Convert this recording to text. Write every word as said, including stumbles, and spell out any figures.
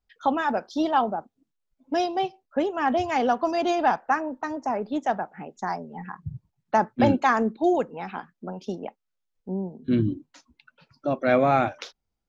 เขามาแบบที่เราแบบไม่ไม่เฮ้ยมาได้ไงเราก็ไม่ได้แบบตั้งตั้งใจที่จะแบบหายใจเงี้ยค่ะแต่เป็นการพูดเงี้ยค่ะบางทีอ่ะอืมอืมก็แปลว่า